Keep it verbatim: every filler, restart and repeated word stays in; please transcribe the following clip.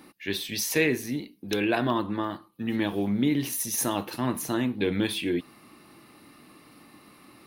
Je suis saisi de l'amendement numéro mille six cent trente-cinq de Monsieur